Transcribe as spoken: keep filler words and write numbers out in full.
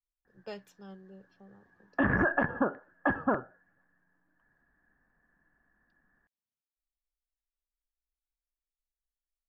Batman'di falan o tarz.